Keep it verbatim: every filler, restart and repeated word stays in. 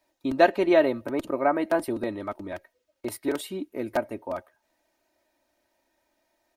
Indarkeriaren prebentzio programetan zeuden emakumeak, esklerosi elkartekoak.